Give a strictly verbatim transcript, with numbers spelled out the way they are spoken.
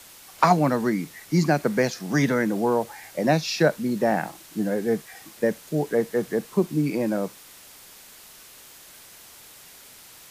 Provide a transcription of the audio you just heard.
I want to read. He's not the best reader in the world, and that shut me down. You know, that that that, that, that put me in a